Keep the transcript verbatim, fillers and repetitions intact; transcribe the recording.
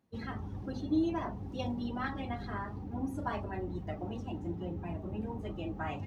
นี่ค่ะคุยที่นี่แบบเตียงดีมากเลยนะคะนุ่มสบายกำลังดีแต่ก็ไม่แข็งจนเกินไปแล้วก็ไม่นุ่มจนเกินไป